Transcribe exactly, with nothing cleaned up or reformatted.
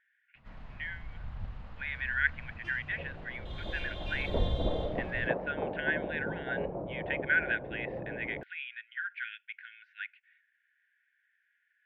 new way of interacting with your dirty dishes where you put them in a place, and then at some time later on, you take them out of that place, and they get clean, and your job becomes, like,